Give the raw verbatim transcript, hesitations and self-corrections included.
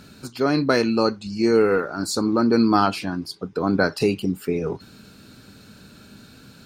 He was joined by Lord Eure and some London merchants, but the undertaking failed.